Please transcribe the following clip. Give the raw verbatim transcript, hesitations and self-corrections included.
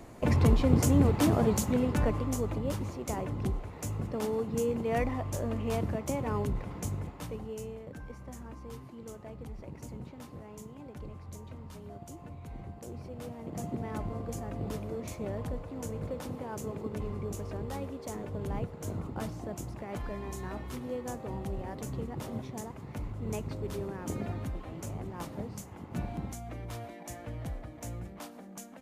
Extensions नहीं होती, originally cutting होती है इसी टाइप की। तो ये लेयर्ड हेयर कट है राउंड, तो ये इस तरह से फील होता है कि जैसे एक्सटेंशंस लगाएंगी हैं लेकिन एक्सटेंशंस नहीं होती। तो इसीलिए मैंने कहा कि मैं आप लोगों के साथ ये वीडियो शेयर करती हूँ। उम्मीद करती हूँ कि आप लोगों को मेरी वीडियो पसंद आएगी। चैनल को लाइक और सब्सक्राइब करना ना भूलिएगा। तो हमें याद रखिएगा। इंशाल्लाह नेक्स्ट वीडियो में आपके साथ मिलेंगे। अल्लाह हाफ़िज़।